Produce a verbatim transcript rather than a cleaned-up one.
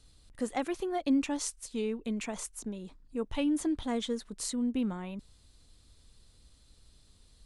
Because everything that interests you interests me. Your pains and pleasures would soon be mine.